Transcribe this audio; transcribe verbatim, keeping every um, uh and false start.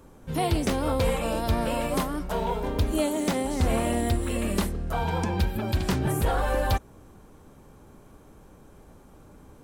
Pain's over. Yeah. My sorrow.